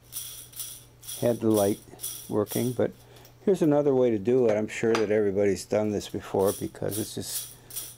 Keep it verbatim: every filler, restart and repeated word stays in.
had the light working. But here's another way to do it. I'm sure that everybody's done this before because it's just